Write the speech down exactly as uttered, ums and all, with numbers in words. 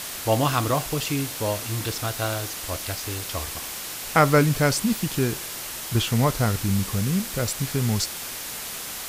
با ما همراه باشید با این قسمت از پادکست چهارراه. اولین تصنیفی که به شما تقدیم می‌کنیم تصنیف مست